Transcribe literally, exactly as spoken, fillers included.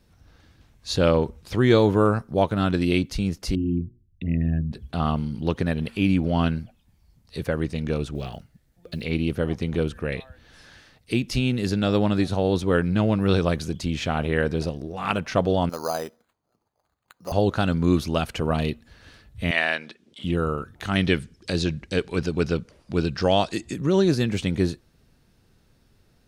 So three over, walking onto the eighteenth tee, and um, looking at an eighty-one if everything goes well. An eighty if everything goes great. eighteen is another one of these holes where no one really likes the tee shot here. There's a lot of trouble on the right. The hole kind of moves left to right, and you're kind of as a with a with a with a draw. It, it really is interesting because